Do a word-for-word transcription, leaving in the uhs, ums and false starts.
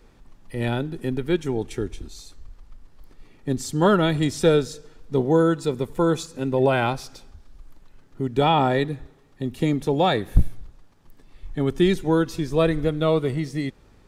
and individual churches. In Smyrna, he says the words of the first and the last, who died and came to life. And with these words, he's letting them know that he's the